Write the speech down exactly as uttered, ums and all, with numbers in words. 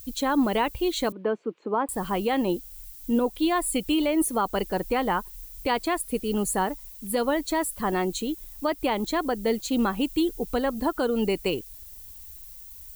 च्या मराठी शब्द सुचवा सहाय्याने नोकिया सिटीलेन्स वापरकर्त्याला त्याच्या स्थितीनुसार जवळच्या स्थानांची व त्यांच्याबद्दलची माहिती उपलब्ध करून देते.